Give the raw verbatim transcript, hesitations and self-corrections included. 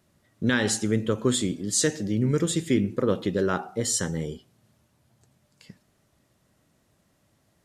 Niles diventò così il set di numerosi film prodotti dalla Essanay.